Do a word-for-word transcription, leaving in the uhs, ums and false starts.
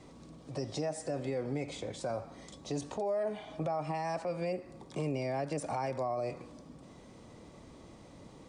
the gist of your mixture. So just pour about half of it in there. I just eyeball it.